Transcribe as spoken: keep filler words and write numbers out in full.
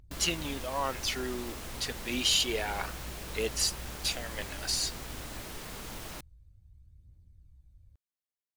continued on through to Bishia, its terminus.